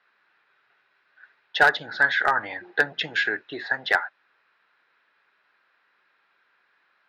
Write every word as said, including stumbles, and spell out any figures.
嘉靖三十二年，登进士第三甲。